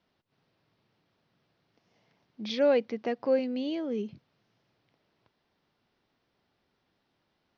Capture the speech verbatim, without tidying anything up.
джой ты такой милый